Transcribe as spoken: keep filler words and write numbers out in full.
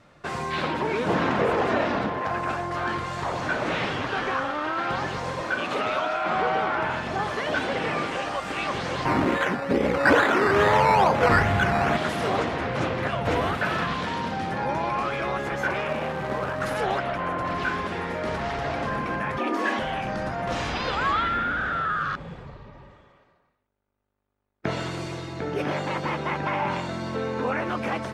俺の勝ち。